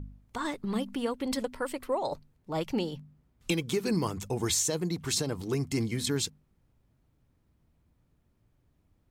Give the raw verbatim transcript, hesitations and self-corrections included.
but might be open to the perfect role, like me. In a given month, over seventy percent of LinkedIn users